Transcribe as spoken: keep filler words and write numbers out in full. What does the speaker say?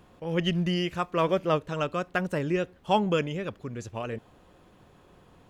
โอ้ยินดีครับเราก็เราทางเราก็ตั้งใจเลือกห้องเบอร์นี้ให้กับคุณโดยเฉพาะเลย